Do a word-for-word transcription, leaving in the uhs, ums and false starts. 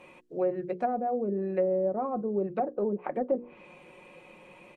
والبتاع ده والرعد والبرق والحاجات